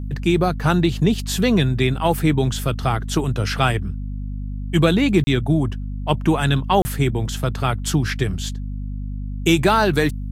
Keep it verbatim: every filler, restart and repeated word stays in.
Der Arbeitgeber kann dich nicht zwingen, den Aufhebungsvertrag zu unterschreiben. Überlege dir gut, ob du einem Aufhebungsvertrag zustimmst. Egal welche